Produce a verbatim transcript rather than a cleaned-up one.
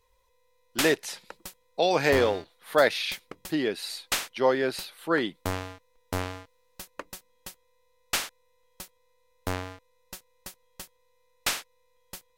Lit. All hail, fresh, pious, joyous, free.